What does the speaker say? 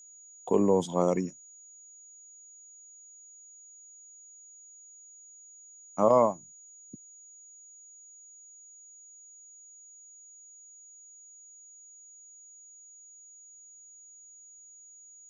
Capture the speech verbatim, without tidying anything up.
كله صغيرين. اه.